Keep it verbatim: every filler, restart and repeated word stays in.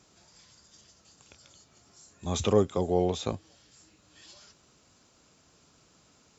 настройка голоса